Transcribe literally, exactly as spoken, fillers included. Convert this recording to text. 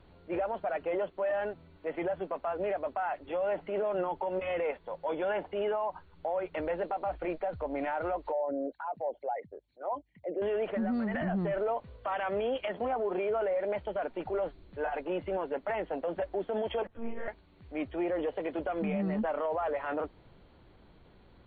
digamos, para que ellos puedan decirle a sus papás, mira papá, yo decido no comer esto, o yo decido hoy, en vez de papas fritas, combinarlo con apple slices, ¿no? Entonces yo dije, la uh-huh, manera uh-huh. de hacerlo, para mí es muy aburrido leerme estos artículos larguísimos de prensa, entonces uso mucho el Twitter, mi Twitter, yo sé que tú también, uh-huh. es arroba Alejandro